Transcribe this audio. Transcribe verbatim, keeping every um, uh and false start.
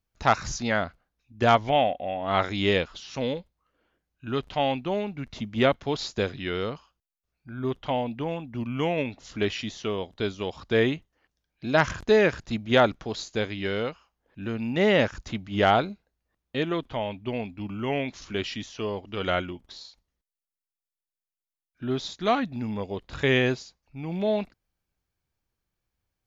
tarsien d'avant en arrière sont le tendon du tibia postérieur, le tendon du long fléchisseur des orteils, l'artère tibiale postérieure, le nerf tibial et le tendon du long fléchisseur de l'hallux. Le slide numéro treize nous montre